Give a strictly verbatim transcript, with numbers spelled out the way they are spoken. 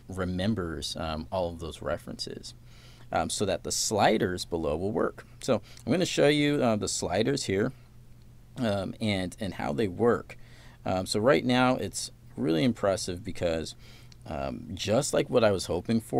remembers um, all of those references um, so that the sliders below will work. So I'm going to show you uh, the sliders here um, and, and how they work. Um, so right now it's really impressive because um, just like what I was hoping for,